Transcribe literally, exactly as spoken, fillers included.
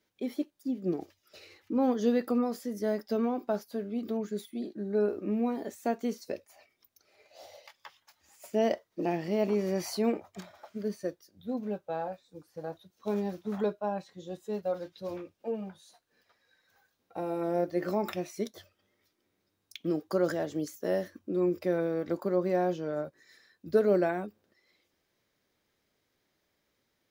Effectivement. Bon, je vais commencer directement par celui dont je suis le moins satisfaite. C'est la réalisation de cette double page. Donc c'est la toute première double page que je fais dans le tome onze euh, des grands classiques. Donc coloriage mystère. Donc euh, le coloriage euh, de l'Olympe.